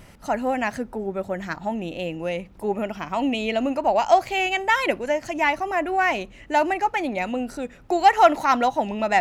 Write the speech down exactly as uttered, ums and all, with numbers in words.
ขอโทษนะคือกูเป็นคนหาห้องนี้เองเว้ยกูเป็นคนหาห้องนี้แล้วมึงก็บอกว่าโอเคงั้นได้เดี๋ยวกูจะขยายเข้ามาด้วยแล้วมันก็เป็นอย่างเงี้ยมึงคือกูก็ทนความรกของมึงมาแบบ